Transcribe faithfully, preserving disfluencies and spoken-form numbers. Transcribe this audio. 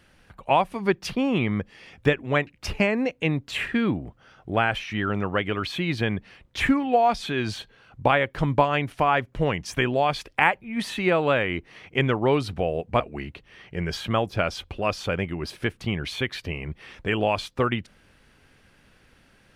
off of a team that went ten and two last year in the regular season, two losses by a combined five points. They lost at U C L A in the Rose Bowl but week in the smell test, plus I think it was fifteen or sixteen. They lost thirty.